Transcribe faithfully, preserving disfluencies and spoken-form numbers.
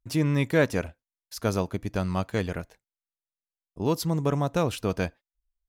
«Тинный катер», — сказал капитан МакЭллерот. Лоцман бормотал что-то,